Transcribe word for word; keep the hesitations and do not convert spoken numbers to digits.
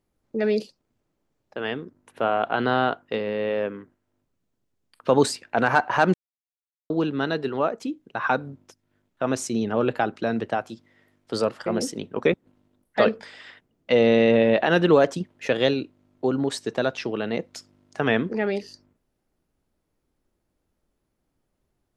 جميل. تمام. فانا آم، فبصي انا ه- همشي اول ما انا دلوقتي لحد خمس سنين، هقول لك على البلان بتاعتي في ظرف خمس اوكي. سنين. اوكي. طيب. حلو. آه، انا دلوقتي شغال اولموست ثلاث شغلانات. تمام. جميل.